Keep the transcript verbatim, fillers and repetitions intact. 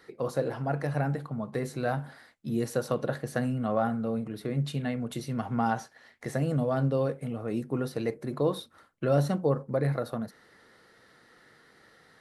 O sea, las marcas grandes como Tesla y estas otras que están innovando, inclusive en China hay muchísimas más que están innovando en los vehículos eléctricos, lo hacen por varias razones.